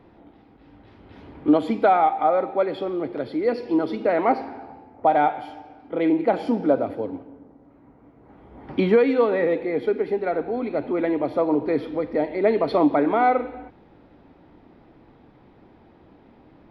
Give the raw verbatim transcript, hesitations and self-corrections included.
Nos cita a ver cuáles son nuestras ideas y nos cita además para reivindicar su plataforma. Y yo he ido desde que soy presidente de la República, estuve el año pasado con ustedes, el año pasado en Palmar,